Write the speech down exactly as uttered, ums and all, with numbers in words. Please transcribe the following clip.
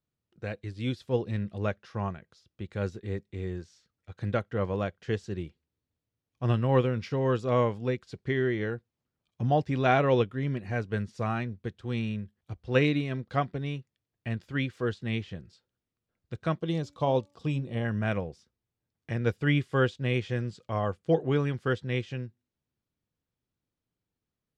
that is useful in electronics because it is a conductor of electricity. On the northern shores of Lake Superior, a multilateral agreement has been signed between a palladium company and three First Nations. The company is called Clean Air Metals, and the three First Nations are Fort William First Nation,